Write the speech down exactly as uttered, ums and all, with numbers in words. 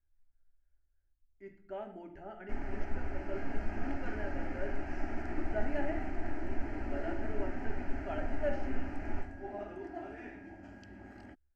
इतका मोठा आणि कृष्ण प्रकल्प सुरू करण्याबद्दल उत्साही आहे. मला तर वाटतं की तू काळजीत असशील.